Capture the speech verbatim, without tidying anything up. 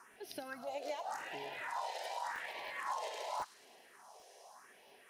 So, yeah.